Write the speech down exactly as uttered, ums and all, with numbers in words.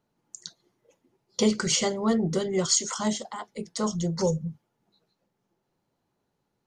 Quelques chanoines donnent leur suffrage à Hector de Bourbon.